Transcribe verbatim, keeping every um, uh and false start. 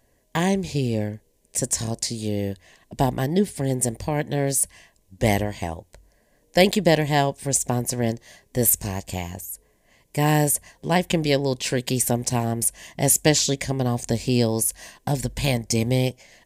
I'm here to talk to you about my new friends and partners, BetterHelp. Thank you, BetterHelp, for sponsoring this podcast. Guys, life can be a little tricky sometimes, especially coming off the heels of the pandemic